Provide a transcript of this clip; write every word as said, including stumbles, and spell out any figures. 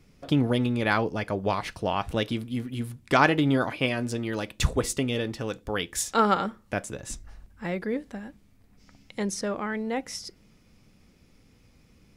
fucking wringing it out like a washcloth. Like you've, you've, you've got it in your hands and you're like twisting it until it breaks. Uh-huh. That's this. I agree with that. And so our next